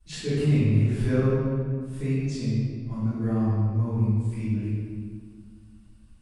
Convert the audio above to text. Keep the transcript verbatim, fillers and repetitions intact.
To the king he fell, fainting, on the ground, moaning feebly.